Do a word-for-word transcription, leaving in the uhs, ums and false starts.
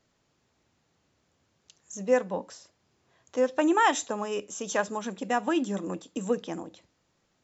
sberbox ты вот понимаешь что мы сейчас можем тебя выдернуть и выкинуть